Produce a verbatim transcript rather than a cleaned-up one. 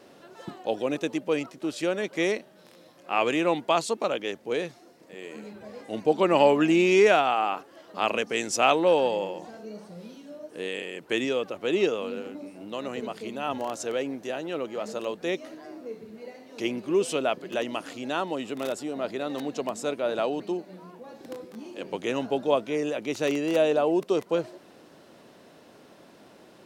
o con este tipo de instituciones que abrieron paso para que después eh, un poco nos obligue a, a repensarlo eh, periodo tras periodo. No nos imaginamos hace veinte años lo que iba a ser la U T E C, que incluso la, la imaginamos, y yo me la sigo imaginando mucho más cerca de la U T U, eh, porque era un poco aquel, aquella idea de la U T U después